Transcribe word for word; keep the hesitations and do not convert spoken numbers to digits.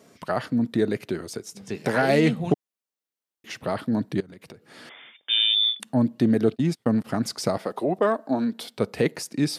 Sprachen und Dialekte übersetzt. dreihundert Sprachen und Dialekte. Und die Melodie ist von Franz Xaver Gruber und der Text ist